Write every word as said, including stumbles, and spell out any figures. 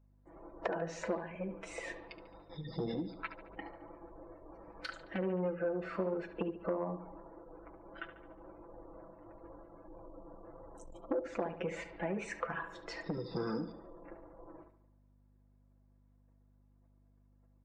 those slides. Mm-hmm. I'm in a room full of people. Looks like a spacecraft. Mm-hmm.